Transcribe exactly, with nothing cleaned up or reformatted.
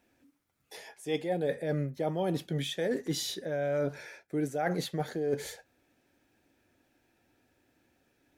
Sehr gerne. Ähm, ja, moin, ich bin Michelle. Ich äh, würde sagen, ich mache